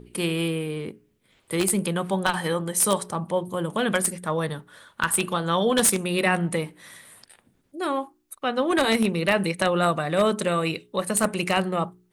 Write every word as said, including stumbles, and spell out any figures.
que te dicen que no pongas de dónde sos tampoco, lo cual me parece que está bueno. Así cuando uno es inmigrante, no, cuando uno es inmigrante y está de un lado para el otro, y, o estás aplicando a